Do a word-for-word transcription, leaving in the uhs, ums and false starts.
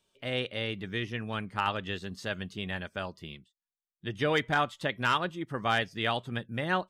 A A Division One colleges and seventeen N F L teams. The Joey Pouch technology provides the ultimate male